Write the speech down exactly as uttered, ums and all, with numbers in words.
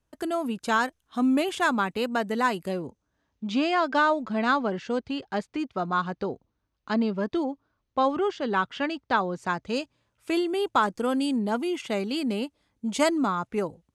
નો વિચાર હંમેશા માટે બદલાઈ ગયો, જે અગાઉ ઘણા વર્ષોથી અસ્તિત્વમાં હતો અને વધુ પૌરુષ લાક્ષણિકતાઓ સાથે ફિલ્મી પાત્રોની નવી શૈલીને જન્મ આપ્યો.